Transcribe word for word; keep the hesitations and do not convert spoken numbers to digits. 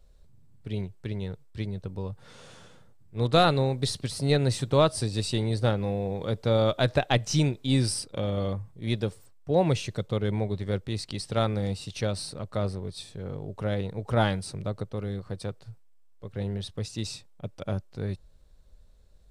При, приня, принято было. Ну да, ну беспрецедентная ситуация здесь, я не знаю, ну это, это один из э, видов помощи, которые могут европейские страны сейчас оказывать э, укра... украинцам, да, которые хотят, по крайней мере, спастись от, от